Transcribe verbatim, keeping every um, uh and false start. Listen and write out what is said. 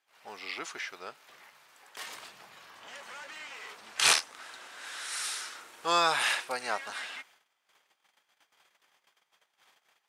Он же жив еще, да? А, понятно.